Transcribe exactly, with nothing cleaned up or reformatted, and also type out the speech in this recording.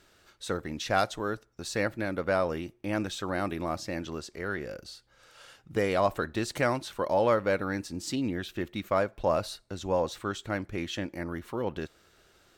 serving Chatsworth, the San Fernando Valley, and the surrounding Los Angeles areas. They offer discounts for all our veterans and seniors fifty-five plus, as well as first-time patient and referral discounts.